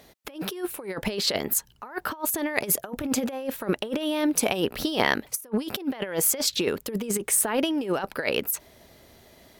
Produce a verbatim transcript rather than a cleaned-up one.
Thank you for your patience. Our call center is open today from eight a.m. to eight p.m. so we can better assist you through these exciting new upgrades.